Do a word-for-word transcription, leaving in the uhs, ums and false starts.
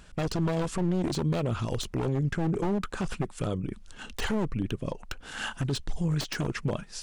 About a mile from me is a manor house belonging to an old Catholic family, terribly devout, and as poor as church mice.